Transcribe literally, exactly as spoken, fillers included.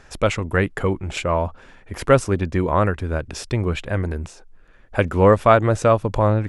special great coat and shawl, expressly to do honor to that distinguished eminence, had glorified myself upon it